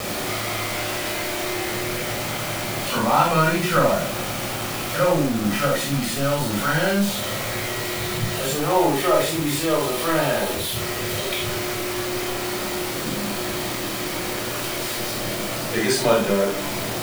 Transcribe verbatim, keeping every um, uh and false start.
For my buddy Troy. Hello, Truck C V Sales and Friends. I said, hello, Truck C V Sales and Friends. Biggest mud dog.